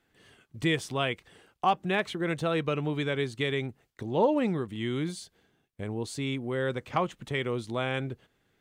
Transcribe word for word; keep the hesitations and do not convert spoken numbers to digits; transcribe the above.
dislike. Up next, we're going to tell you about a movie that is getting glowing reviews, and we'll see where the couch potatoes land.